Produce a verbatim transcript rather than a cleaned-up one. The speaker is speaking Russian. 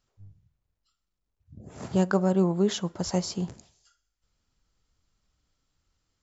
я говорю вышел пососи